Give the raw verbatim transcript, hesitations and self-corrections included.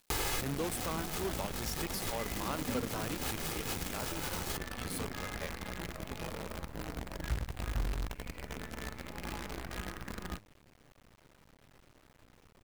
ہندوستان کو لاجسٹکس اور مال برداری کے لیے بنیادی ڈھانچے کی ضرورت ہے۔